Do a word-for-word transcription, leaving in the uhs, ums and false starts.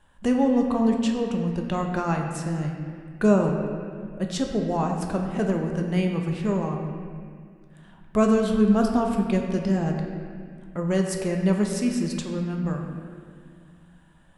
They will look on their children with a dark eye and say, "Go, a Chippewa has come hither with the name of a Huron." Brothers, we must not forget the dead. A redskin never ceases to remember.